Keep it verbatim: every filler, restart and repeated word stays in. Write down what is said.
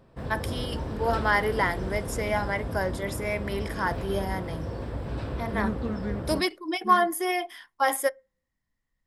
ताकि वो हमारे लैंग्वेज से या हमारे कल्चर से मेल खाती है या नहीं, है ना। बिल्कुल बिल्कुल। तुम्हें तुम्हें कौन से पसंद